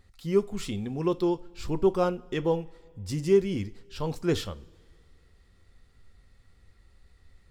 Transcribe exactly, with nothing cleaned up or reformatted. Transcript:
Kyokushin মূলত Shotokan এবং জিজেরির সংশ্লেষণ।